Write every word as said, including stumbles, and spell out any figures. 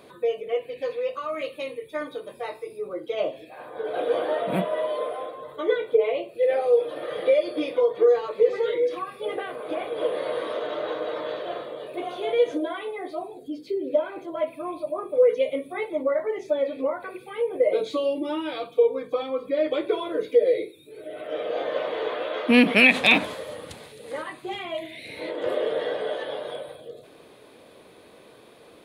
bigoted because we already came to terms with the fact that you were gay. I'm not gay. You know, gay people throughout history. We're not talking about gay. The kid is nine years old. He's too young to like girls or boys yet. And frankly, wherever this lands with Mark, I'm fine with it. And so am I. I'm totally fine with gay. My daughter's gay. Not gay.